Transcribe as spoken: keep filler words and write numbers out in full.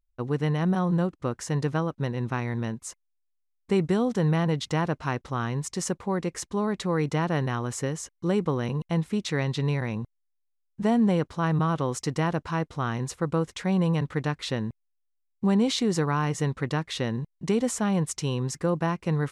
within M L notebooks and development environments. They build and manage data pipelines to support exploratory data analysis, labeling, and feature engineering. Then they apply models to data pipelines for both training and production. When issues arise in production, data science teams go back and refresh